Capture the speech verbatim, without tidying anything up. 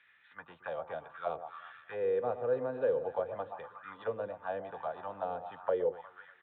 進めていきたいわけなんですが、えーまあ、サラリーマン時代を僕は経まして、うん、いろんなね、悩みとかいろんな失敗を